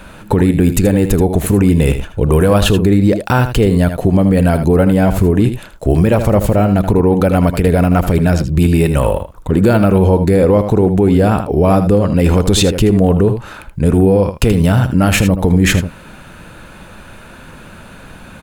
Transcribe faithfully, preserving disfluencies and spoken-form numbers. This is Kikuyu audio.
kuri indo itiganite guku bururi-ini undu uria wacungiririe a Kenya kuma miena ngurani ya bururi kumira barabara na kururungana makiregana na finance bill ino. Kuringana na ruhonge rwa kurumbuia watho na ihoto cia kimundu niruo Kenya National Commission